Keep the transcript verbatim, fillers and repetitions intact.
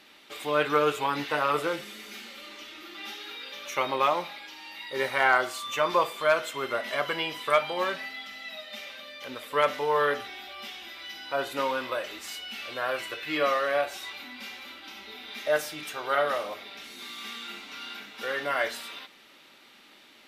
Floyd Rose one thousand tremolo. It has jumbo frets with an ebony fretboard, and the fretboard has no inlays, and that is the P R S S E Torero. Very nice.